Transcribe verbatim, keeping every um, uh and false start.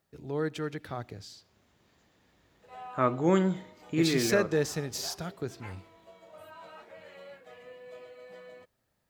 Laura Georgakakis. Огонь или лед. She said this and it stuck with me.